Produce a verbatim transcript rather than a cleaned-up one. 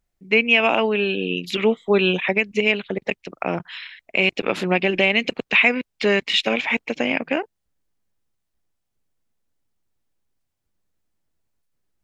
الدنيا بقى والظروف والحاجات دي هي اللي خلتك تبقى آه، تبقى في المجال ده؟ يعني انت كنت حابب ت- تشتغل في حتة تانية او كده؟